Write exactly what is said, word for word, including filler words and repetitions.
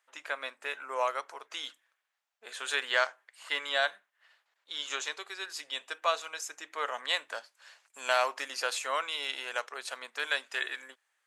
automáticamente lo haga por ti. Eso sería genial y yo siento que es el siguiente paso en este tipo de herramientas, la utilización y el aprovechamiento de la inteligencia